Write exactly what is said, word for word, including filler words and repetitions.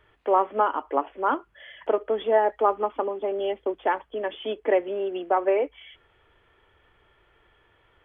plazma a plasma, protože plazma samozřejmě je součástí naší krevní výbavy.